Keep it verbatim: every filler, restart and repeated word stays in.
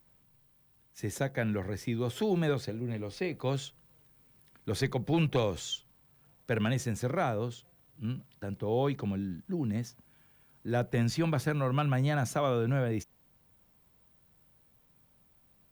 Se sacan los residuos húmedos, el lunes los secos, los ecopuntos permanecen cerrados, ¿m? tanto hoy como el lunes. La atención va a ser normal mañana sábado de nueve a diez.